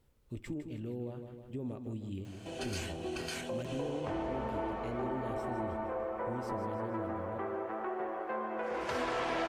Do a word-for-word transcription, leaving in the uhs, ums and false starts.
Ochung e lowa joma oyie maduong' mogik en nyasi ni nyiso mano mondo